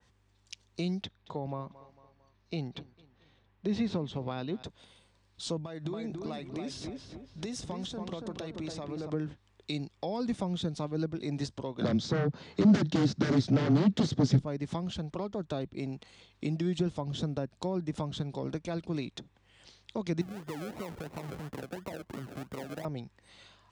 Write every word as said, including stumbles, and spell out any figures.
int comma int. This is also valid. So by doing like this, this function prototype is available in all the functions available in this program. So in that case, there is no need to specify the function prototype in individual function that call the function called the calculate. Okay, this is the use of the function prototype in C programming.